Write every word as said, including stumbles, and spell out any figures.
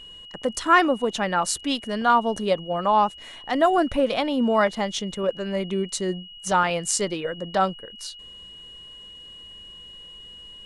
At the time of which I now speak, the novelty had worn off, and no one paid any more attention to it than they do to Zion City or the Dunkards.